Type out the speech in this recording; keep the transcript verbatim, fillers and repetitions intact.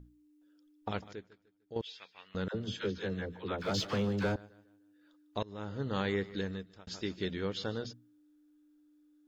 Artık o sapanların sözlerine kulak asmayın da, Allah'ın ayetlerini tasdik ediyorsanız,